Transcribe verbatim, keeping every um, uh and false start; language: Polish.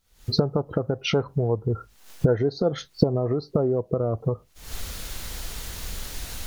Producenta trafia trzech młodych: reżyser, scenarzysta i operator.